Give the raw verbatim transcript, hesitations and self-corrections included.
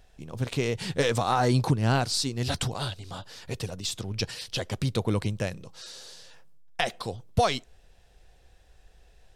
perché eh, va a incunearsi nella tua anima e te la distrugge. Cioè, capito quello che intendo? Ecco, poi